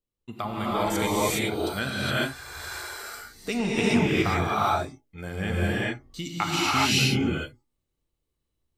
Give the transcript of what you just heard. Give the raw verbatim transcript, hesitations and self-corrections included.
Tá um negócio aí, né? Tem um detalhe, né? Que a China